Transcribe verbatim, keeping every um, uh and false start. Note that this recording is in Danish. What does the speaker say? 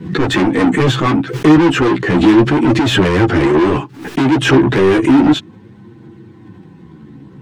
der til en M S-ramt eventuelt kan hjælpe i de svære perioder. Ikke to dage ens.